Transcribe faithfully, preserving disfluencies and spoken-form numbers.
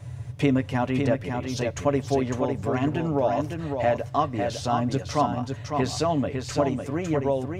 Pima County deputies say twenty-four-year-old Brandon Roth had obvious signs of trauma. His cellmate, twenty-three-year-old